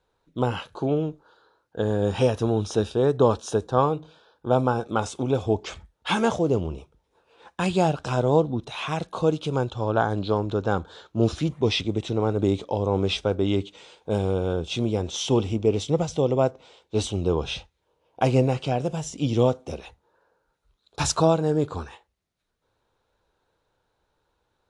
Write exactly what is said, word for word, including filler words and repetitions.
محکوم، هیئت منصفه، دادستان و مسئول حکم، همه خودمونیم. اگر قرار بود هر کاری که من تا حالا انجام دادم مفید باشه که بتونه منو به یک آرامش و به یک چی میگن صلحی برسونه، پس تا حالا باید رسونده باشه. اگر نکرده پس ایراد داره، پس کار نمیکنه.